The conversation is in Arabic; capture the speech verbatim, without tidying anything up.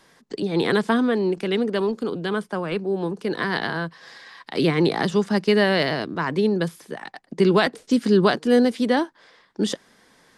يعني أنا فاهمة إن كلامِك ده ممكن قدّام أستوعبه وممكن أ أ يعني أشوفها كده بعدين، بس دلوقتي في الوقت اللي أنا فيه ده مش